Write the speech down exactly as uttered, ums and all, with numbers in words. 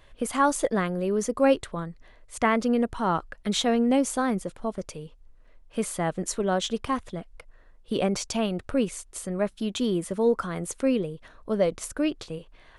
His house at Langley was a great one, standing in a park and showing no signs of poverty. His servants were largely Catholic. He entertained priests and refugees of all kinds freely, although discreetly,